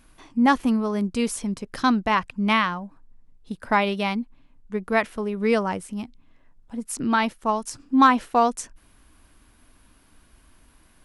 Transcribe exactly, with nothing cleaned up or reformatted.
"Nothing will induce him to come back now," he cried again, regretfully realizing it. "But it's my fault, my fault."